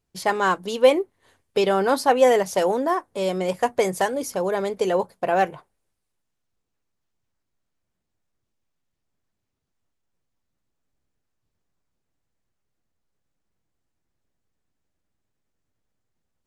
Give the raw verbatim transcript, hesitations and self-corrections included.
se llama Viven, pero no sabía de la segunda. Eh, me dejas pensando y seguramente la busques para verla.